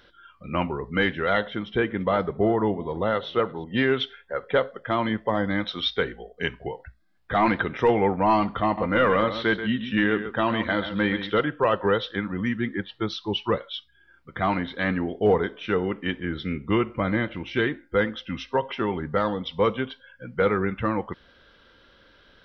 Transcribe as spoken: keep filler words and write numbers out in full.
A number of major actions taken by the board over the last several years have kept the county finances stable, end quote. County Controller Ron Campanera said each year the county has made steady progress in relieving its fiscal stress. The county's annual audit showed it is in good financial shape thanks to structurally balanced budgets and better internal control.